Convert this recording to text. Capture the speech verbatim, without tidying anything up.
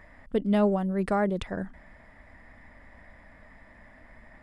but no one regarded her.